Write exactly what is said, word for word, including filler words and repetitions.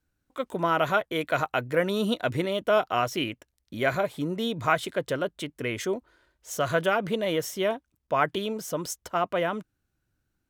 अशोककुमारः एकः अग्रणीः अभिनेता आसीत् यः हिन्दीभाषिकचलच्चित्रेषु सहजाभिनयस्य पाटीं संस्थापयां